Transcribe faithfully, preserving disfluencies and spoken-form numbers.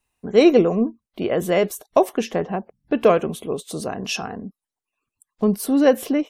Regelungen, die er selbst aufgestellt hat, bedeutungslos zu sein scheinen. Und zusätzlich